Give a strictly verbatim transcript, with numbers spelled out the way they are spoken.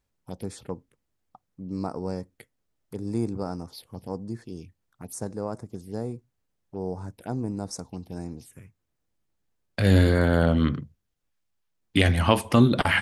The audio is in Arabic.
هتشرب، مأواك، الليل بقى نفسه هتقضيه في ايه؟ هتسلي وقتك ازاي؟ وهتأمن نفسك وانت نايم ازاي؟ أم، يعني هفضل